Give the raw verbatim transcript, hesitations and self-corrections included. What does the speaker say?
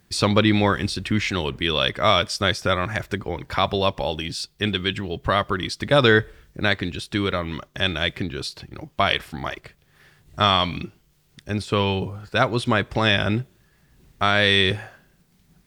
Somebody more institutional would be like, oh, it's nice that I don't have to go and cobble up all these individual properties together, and I can just do it on, and I can just, you know, buy it from Mike. Um, and so that was my plan. I